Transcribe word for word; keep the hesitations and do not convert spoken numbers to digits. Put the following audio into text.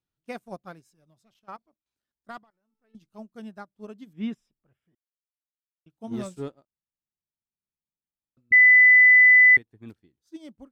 quer fortalecer a nossa chapa, trabalhando para indicar uma candidatura de vice-prefeito. E como Isso... nós... Termino, filho. Sim, porque